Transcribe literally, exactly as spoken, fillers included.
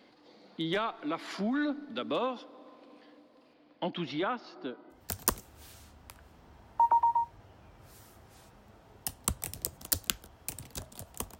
Il y a la foule, d'abord, enthousiaste.